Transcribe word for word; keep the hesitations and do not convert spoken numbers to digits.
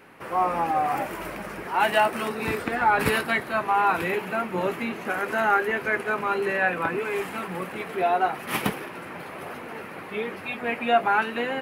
आज आप लोग लेके आलिया कट का माल, एकदम बहुत ही शानदार आलिया कट का माल ले आए भाइयों, एकदम बहुत ही प्यारा। सीट की पेटियां मान ले।